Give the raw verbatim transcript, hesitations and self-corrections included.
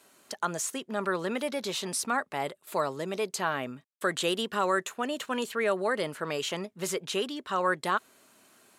on the Sleep Number limited edition smart bed for a limited time. For J D Power twenty twenty-three award information, visit j d power dot com.